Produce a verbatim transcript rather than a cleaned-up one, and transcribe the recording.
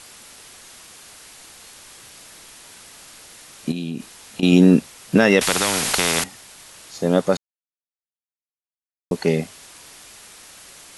Y, y Nadia, perdón, que se me ha pasado que